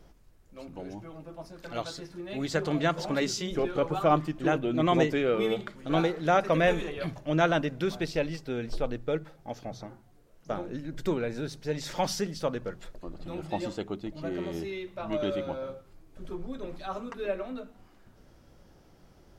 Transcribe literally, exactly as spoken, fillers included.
Donc, bon, je peux, on peut penser notamment à Patrice Touinet. Oui, ça tombe bien parce qu'on a ici. On peut faire un petit tour là, de non, non, mais, euh... oui, oui. non, non, mais là, quand même, on a l'un des deux spécialistes de l'histoire des pulps en France. Hein. Enfin, donc, plutôt les deux spécialistes français de l'histoire des pulps. Donc, Francis à côté qui est mieux qualifié que moi. Tout au bout, donc Arnaud Delalande.